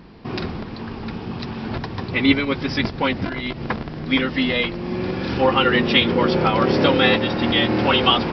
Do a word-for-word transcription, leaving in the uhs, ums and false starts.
And even with the six point three liter V eight, four hundred and change horsepower, still manages to get twenty miles per